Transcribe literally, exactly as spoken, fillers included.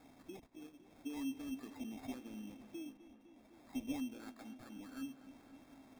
Y entonces iniciado en Moscú, siguiendo la campaña Han,